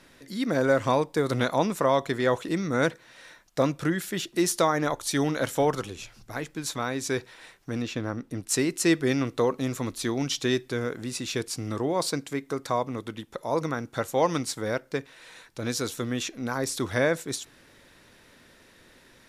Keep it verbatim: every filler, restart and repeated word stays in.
E-Mail erhalte oder eine Anfrage, wie auch immer, dann prüfe ich, ist da eine Aktion erforderlich. Beispielsweise, wenn ich in einem, im C C bin und dort eine Information steht, wie sich jetzt ein R O A S entwickelt haben oder die allgemeinen Performance-Werte, dann ist das für mich nice to have. Ist